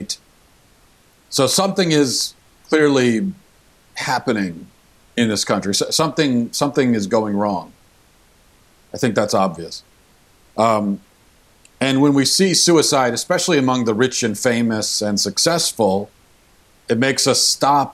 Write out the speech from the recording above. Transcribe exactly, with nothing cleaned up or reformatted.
So something is clearly happening in this country. Something, something is going wrong. I think that's obvious. Um, and when we see suicide, especially among the rich and famous and successful, it makes us stop